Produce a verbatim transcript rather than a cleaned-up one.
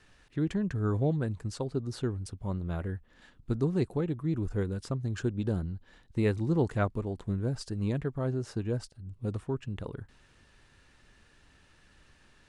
She returned to her home and consulted the servants upon the matter, but though they quite agreed with her that something should be done, they had little capital to invest in the enterprises suggested by the fortune-teller.